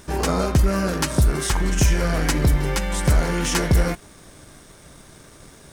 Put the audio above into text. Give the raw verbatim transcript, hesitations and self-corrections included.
Опять заскучаю, знаешь, это